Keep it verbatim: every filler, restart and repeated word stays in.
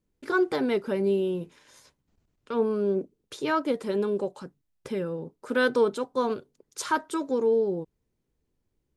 시간 때문에 괜히 좀 피하게 되는 것 같아요. 그래도 조금 차 쪽으로